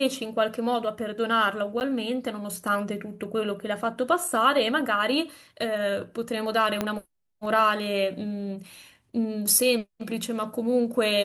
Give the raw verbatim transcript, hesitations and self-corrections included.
riesci in qualche modo a perdonarla ugualmente, nonostante tutto quello che l'ha fatto passare, e magari eh, potremo dare una morale mh, mh, semplice, ma comunque